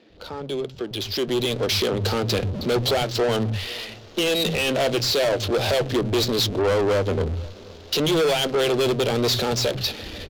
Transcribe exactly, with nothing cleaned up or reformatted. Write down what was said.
conduit for distributing or sharing content. No platform in and of itself will help your business grow revenue. Can you elaborate a little bit on this concept?